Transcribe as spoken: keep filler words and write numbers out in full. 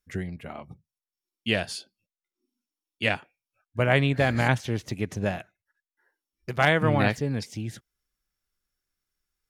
dream job. Yes. Yeah. But I need that master's to get to that. If I ever want to sit in a C